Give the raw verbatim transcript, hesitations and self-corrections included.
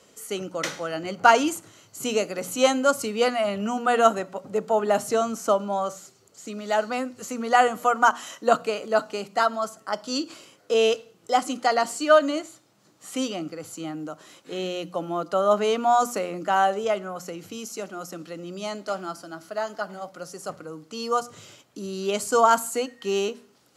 se incorporan. El país sigue creciendo, si bien en números de, de población somos similarmente, similar en forma los que, los que estamos aquí, eh, las instalaciones siguen creciendo. Eh, como todos vemos, en cada día hay nuevos edificios, nuevos emprendimientos, nuevas zonas francas, nuevos procesos productivos, y eso hace que